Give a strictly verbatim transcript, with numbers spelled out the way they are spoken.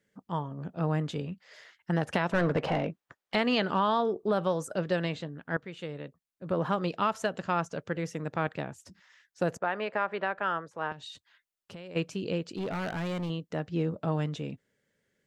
Ong, O N G. And that's Catherine with a K. Any and all levels of donation are appreciated. It will help me offset the cost of producing the podcast. So that's buymeacoffee.com slash K A T H E R I N E W O N G.